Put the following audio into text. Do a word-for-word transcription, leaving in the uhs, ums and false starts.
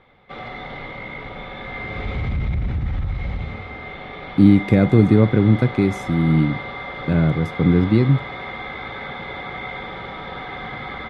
Y queda tu última pregunta que si la respondes bien,